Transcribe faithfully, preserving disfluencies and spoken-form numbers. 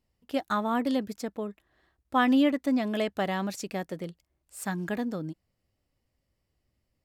ക്ക് അവാർഡ് ലഭിച്ചപ്പോൾ പണിയെടുത്ത ഞങ്ങളെ പരാമർശിക്കാത്തതിൽ സങ്കടം തോന്നി.